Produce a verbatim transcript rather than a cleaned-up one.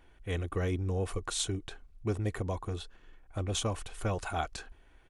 in a grey Norfolk suit with knickerbockers and a soft felt hat.